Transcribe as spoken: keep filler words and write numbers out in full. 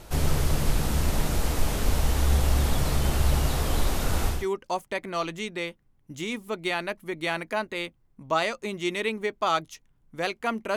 institute of technology ਦੇ ਜੀਵ ਵਿਗਿਆਨਕ ਵਿਗਿਆਨਕਾਂ ਤੇ ਬਾਇਓ ਇੰਜੀਨੀਅਰਿੰਗ ਵਿਭਾਗ ਚ ਵੈਲਕਮ ਟਰੱਸਟ